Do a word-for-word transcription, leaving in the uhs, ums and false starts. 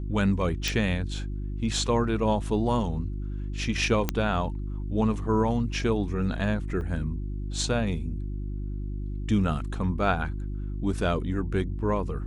When by chance he started off alone, she shoved out one of her own children after him, saying, "Do not come back without your big brother."